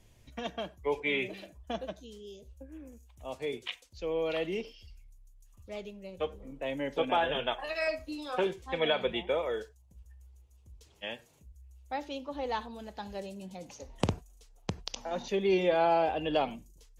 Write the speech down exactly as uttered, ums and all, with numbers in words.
Cookie. Cookie. Okay. So, ready? Ready, ready. So, timer po so, na. Paano? Na- so, simula ba dito? Or? Yeah? Parang feeling ko kailangan mo natanggalin yung headset. Actually, uh, ano lang.